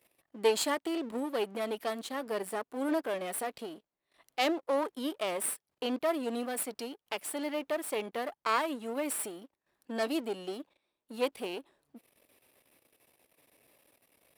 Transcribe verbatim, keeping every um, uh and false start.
देशातील भूवैज्ञानिकांच्या गरजा पूर्ण करण्यासाठी M O E S inter university ॲक्सेलरेटर centre I U A C, नवी दिल्ली येथे